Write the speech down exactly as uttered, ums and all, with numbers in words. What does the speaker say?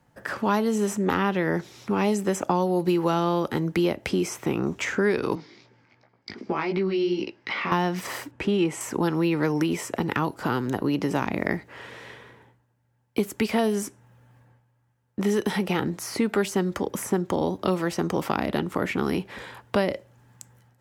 Why does this matter? Why is this all will be well and be at peace thing true? Why do we have peace when we release an outcome that we desire? It's because this is, again, super simple, simple, oversimplified, unfortunately, but